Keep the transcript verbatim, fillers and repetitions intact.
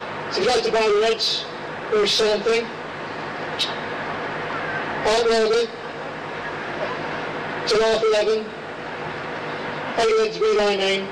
So if you like to buy once or something, hot welding, it's an awful oven, all you need to be nine nine.